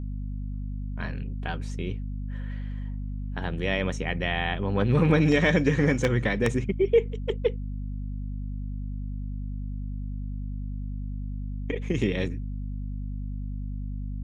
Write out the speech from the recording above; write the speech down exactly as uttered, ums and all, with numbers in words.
Mantap sih. Alhamdulillah ya masih ada momen-momennya. Jangan sampai kada sih. Iya.